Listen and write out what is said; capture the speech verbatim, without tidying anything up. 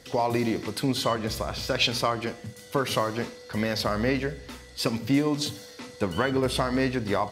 Squad leader, platoon sergeant slash section sergeant, first sergeant, command sergeant major. Some fields, the regular sergeant major, the